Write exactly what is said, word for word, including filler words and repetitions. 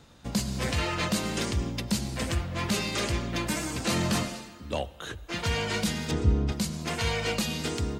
Doc.